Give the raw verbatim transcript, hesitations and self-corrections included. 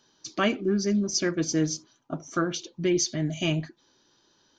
despite losing the services of first baseman Hank